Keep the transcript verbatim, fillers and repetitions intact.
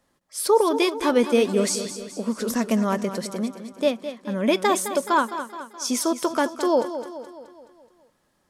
ソロで食べてよし。お酒のあてとしてね。で、あの、レタスとか、シソとかと、